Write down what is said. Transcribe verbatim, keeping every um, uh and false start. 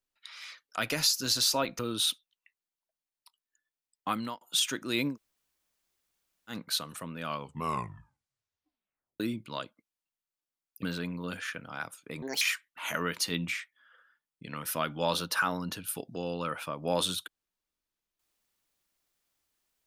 I guess there's a slight buzz. I'm not strictly English. Thanks, I'm from the Isle of Man. Like, is English, and I have English heritage. You know, if I was a talented footballer, if I was as good,